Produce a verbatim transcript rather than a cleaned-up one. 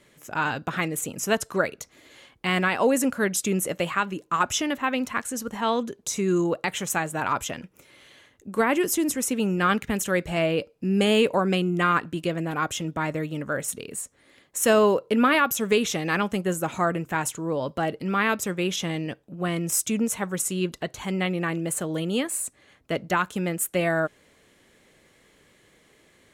uh, behind the scenes. So that's great. And I always encourage students, if they have the option of having taxes withheld, to exercise that option. Graduate students receiving non-compensatory pay may or may not be given that option by their universities. So in my observation, I don't think this is a hard and fast rule, but in my observation, when students have received a ten ninety-nine miscellaneous that documents their